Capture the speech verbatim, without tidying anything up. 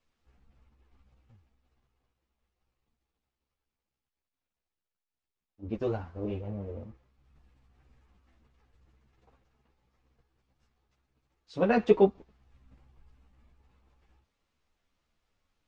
Begitulah logikanya gitu. Sebenarnya cukup